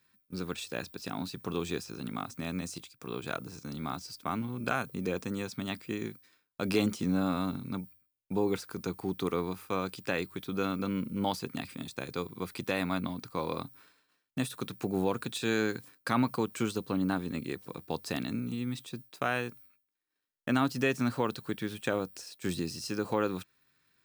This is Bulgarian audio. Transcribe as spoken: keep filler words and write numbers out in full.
завърши тази специалност и продължи да се занимава с нея. Не всички продължават да се занимават с това, но да, идеята ни е да сме някакви агенти на, на българската култура в а, Китай, които да, да носят някакви неща. И то в Китай има едно такова нещо като поговорка, че камъка от чужда планина винаги е по-ценен и мисля, че това е една от идеите на хората, които изучават чужди езици, да ходят в